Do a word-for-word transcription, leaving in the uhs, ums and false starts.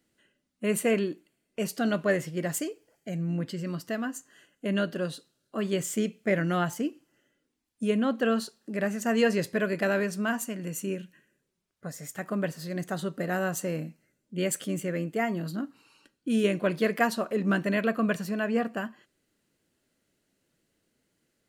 Es el, esto no puede seguir así en muchísimos temas. En otros, oye, sí, pero no así. Y en otros, gracias a Dios, y espero que cada vez más, el decir, pues esta conversación está superada hace diez, quince, veinte años, ¿no? Y en cualquier caso, el mantener la conversación abierta